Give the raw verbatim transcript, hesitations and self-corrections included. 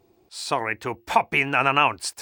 Sorry to pop in unannounced.